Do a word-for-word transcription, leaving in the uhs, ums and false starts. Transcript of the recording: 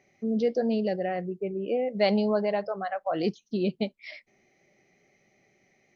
मुझे तो नहीं लग रहा है अभी के लिए, वेन्यू वगैरह तो हमारा कॉलेज की है।